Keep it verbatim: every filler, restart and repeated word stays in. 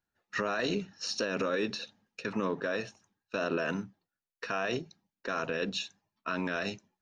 Rhai, steroid, cefnogaeth, felen, cau, garej, angau.